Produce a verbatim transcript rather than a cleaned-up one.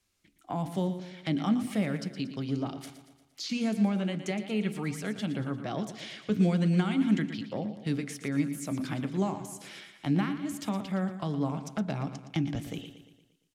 Awful and unfair to people you love. She has more than a decade of research under her belt with more than nine hundred people who've experienced some kind of loss, and that has taught her a lot about empathy.